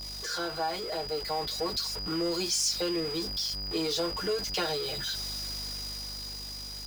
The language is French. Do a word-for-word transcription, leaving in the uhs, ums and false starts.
travaille avec entre autres Maurice Fellevic et Jean-Claude Carrière.